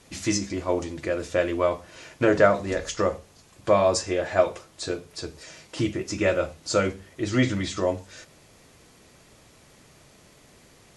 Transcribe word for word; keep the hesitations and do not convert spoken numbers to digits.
physically holding together fairly well. No doubt the extra bars here help to, to keep it together, so it's reasonably strong.